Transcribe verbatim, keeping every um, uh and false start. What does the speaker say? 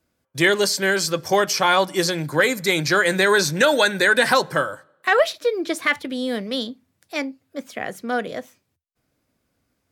Dear listeners, the poor child is in grave danger and there is no one there to help her. I wish it didn't just have to be you and me, and Mister Asmodeus.